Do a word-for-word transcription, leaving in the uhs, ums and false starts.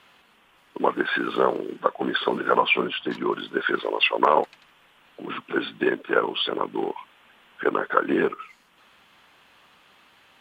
uma decisão da Comissão de Relações Exteriores e Defesa Nacional, cujo presidente é o senador Renan Calheiros,